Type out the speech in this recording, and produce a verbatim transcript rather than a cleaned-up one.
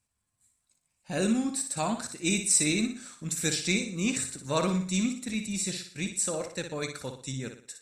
Helmut tankt E zehn und versteht nicht, warum Dimitri diese Spritsorte boykottiert.